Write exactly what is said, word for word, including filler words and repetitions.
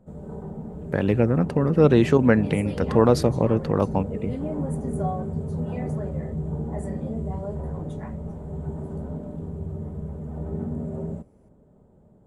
पहले का था ना, थोड़ा सा रेशो This मेंटेन था, थोड़ा सा mediation हॉरर थोड़ा between the comedy. union was dissolved two years later as an invalid contract.